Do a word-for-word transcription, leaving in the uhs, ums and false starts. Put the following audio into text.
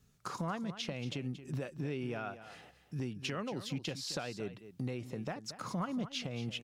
climate change, and the the, uh, the journals you just cited, Nathan, that's climate change